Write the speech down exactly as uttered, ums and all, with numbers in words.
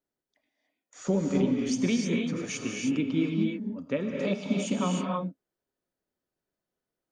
Von der Industrie wird zu verstehen gegeben, modelltechnische Anwendungen